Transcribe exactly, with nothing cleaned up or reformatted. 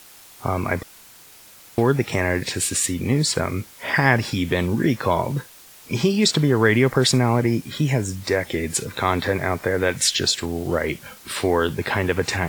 Um, I believe the candidate to succeed Newsom had he been recalled. He used to be a radio personality. He has decades of content out there that's just ripe for the kind of attack